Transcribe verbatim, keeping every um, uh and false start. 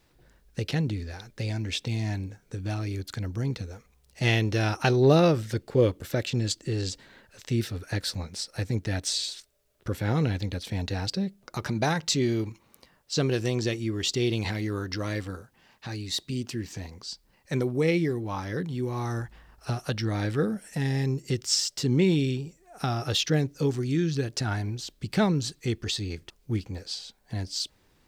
they can do that. They understand the value it's going to bring to them. And uh, I love the quote, perfectionist is a thief of excellence. I think that's profound, and I think that's fantastic. I'll come back to some of the things that you were stating, how you're a driver, how you speed through things. And the way you're wired, you are uh, a driver, and it's, to me, uh, a strength overused at times becomes a perceived weakness. And it's